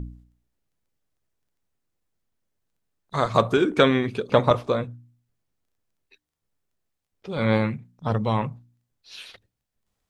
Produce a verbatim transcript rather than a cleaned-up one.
حطيت كم كم حرف طيب؟ تمام، أربعة.